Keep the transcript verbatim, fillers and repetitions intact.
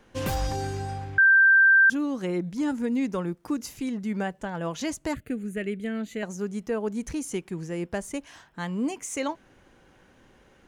Bonjour et bienvenue dans le coup de fil du matin. Alors j'espère que vous allez bien, chers auditeurs, auditrices, et que vous avez passé un excellent